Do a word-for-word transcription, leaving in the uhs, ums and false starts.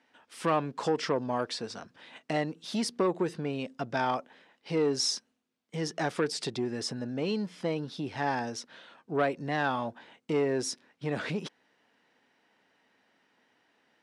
from cultural Marxism. And he spoke with me about his his efforts to do this. And the main thing he has right now is, you know, he